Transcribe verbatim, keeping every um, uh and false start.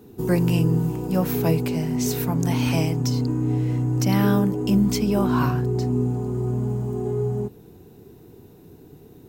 bringing your focus from the head down into your heart.